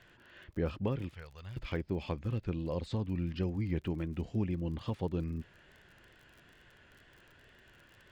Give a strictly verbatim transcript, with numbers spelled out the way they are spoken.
بأخبار الفيضانات، حيث حذرت الأرصاد الجوية من دخول منخفض